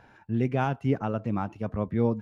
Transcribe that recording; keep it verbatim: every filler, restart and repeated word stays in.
legati alla tematica proprio